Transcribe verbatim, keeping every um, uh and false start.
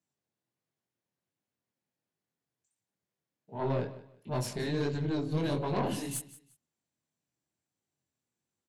Vallahi maskeyi de biraz zor yapalım ama